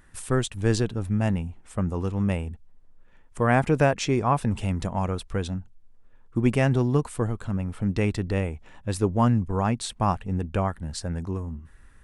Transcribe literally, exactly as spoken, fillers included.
First visit of many from the little maid, for after that she often came to Otto's prison, who began to look for her coming from day to day as the one bright spot in the darkness and the gloom.